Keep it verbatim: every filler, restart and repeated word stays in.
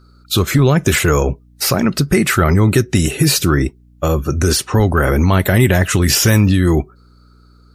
So if you like the show, sign up to Patreon. You'll get the history of this program. And Mike, I need to actually send you